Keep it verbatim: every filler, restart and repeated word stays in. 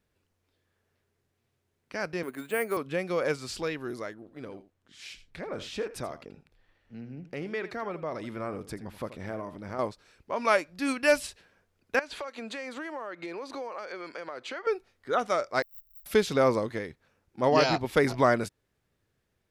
God damn it, because Django, Django as the slaver is like, you know, sh- kind of shit talking. Mm-hmm. And he made a comment about like, even I don't take my fucking hat off in the house. But I'm like, dude, that's that's fucking James Remar again. What's going on? Am, am I tripping? Because I thought, like, officially, I was like, okay, my white yeah. people face blindness.